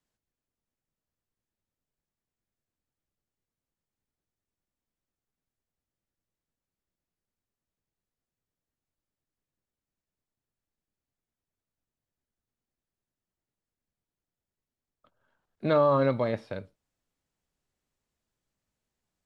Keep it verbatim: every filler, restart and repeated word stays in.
No, no puede ser.